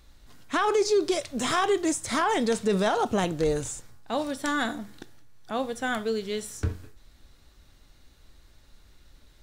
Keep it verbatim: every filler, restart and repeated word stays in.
How did you get, how did this talent just develop like this? Over time. Over time, really just